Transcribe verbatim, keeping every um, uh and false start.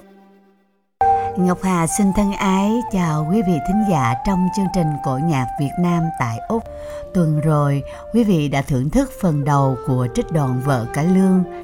Ngọc Hà xin thân ái chào quý vị thính giả trong chương trình Cổ nhạc Việt Nam tại Úc. Tuần rồi, quý vị đã thưởng thức phần đầu của trích đoạn Vợ Cải Lương